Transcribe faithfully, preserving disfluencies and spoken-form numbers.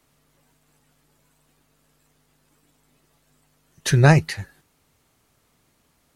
Tonight.